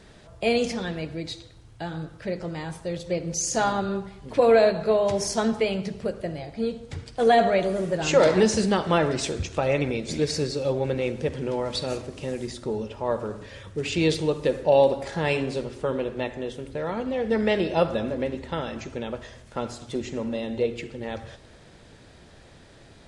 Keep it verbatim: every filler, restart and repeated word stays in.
Anytime they've reached um, critical mass, there's been some quota, goal, something to put them there. Can you elaborate a little bit on sure, that? Sure, and this is not my research by any means. This is a woman named Pippa Norris out of the Kennedy School at Harvard, where she has looked at all the kinds of affirmative mechanisms there are, and there, there are many of them. There are many kinds. You can have a constitutional mandate. You can have